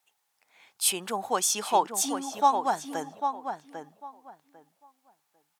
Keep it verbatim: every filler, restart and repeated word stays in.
群众获悉后惊慌万分。